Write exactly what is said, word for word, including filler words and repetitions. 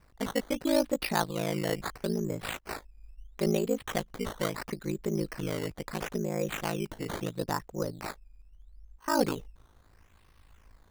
As the figure of the traveler emerged from the mists, the native checked his horse to greet the newcomer with the customary salutation of the backwoods. "Howdy."